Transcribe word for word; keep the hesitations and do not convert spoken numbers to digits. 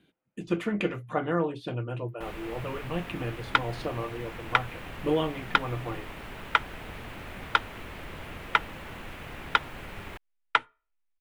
It's a trinket of primarily sentimental value, although it might command a small sum on the open market, belonging to one of my own.